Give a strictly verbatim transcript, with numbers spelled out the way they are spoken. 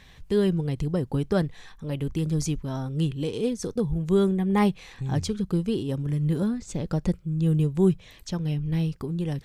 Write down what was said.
tươi một ngày thứ bảy cuối tuần, ngày đầu tiên trong dịp uh, nghỉ lễ Giỗ Tổ Hùng Vương năm nay. ừ. uh, Chúc cho quý vị uh, một lần nữa sẽ có thật nhiều niềm vui trong ngày hôm nay cũng như là